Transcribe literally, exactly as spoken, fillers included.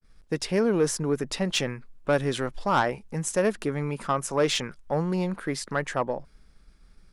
The tailor listened with attention, but his reply, instead of giving me consolation, only increased my trouble.